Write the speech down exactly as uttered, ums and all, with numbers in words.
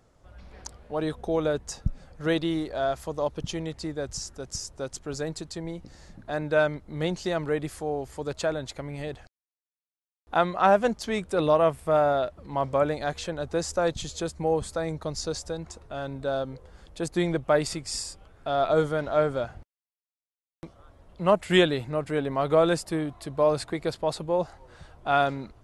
what do you call it, ready uh, for the opportunity that's that's that's presented to me, and um, mentally I'm ready for for the challenge coming ahead. Um, I haven't tweaked a lot of uh, my bowling action at this stage. It's just more staying consistent and um, just doing the basics uh, over and over. Not really, not really. My goal is to to bowl as quick as possible. Um,